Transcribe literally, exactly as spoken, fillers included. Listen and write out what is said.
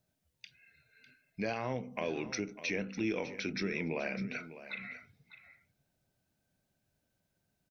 Now I will drift gently off to dreamland.